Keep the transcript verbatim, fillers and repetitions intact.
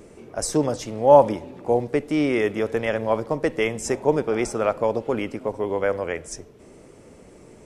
assumerci nuovi compiti e di ottenere nuove competenze come previsto dall'accordo politico col governo Renzi.